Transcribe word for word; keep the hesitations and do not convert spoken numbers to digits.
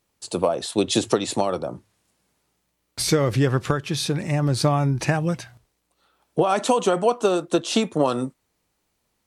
device, which is pretty smart of them. So have you ever purchased an Amazon tablet? Well, I told you, I bought the, the cheap one